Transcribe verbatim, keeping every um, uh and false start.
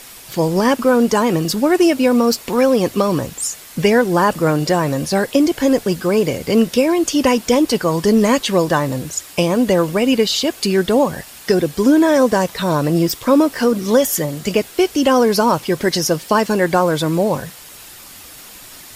For lab-grown diamonds worthy of your most brilliant moments. Their lab-grown diamonds are independently graded and guaranteed identical to natural diamonds, and they're ready to ship to your door. Go to Blue Nile dot com and use promo code LISTEN to get fifty dollars off your purchase of five hundred dollars or more.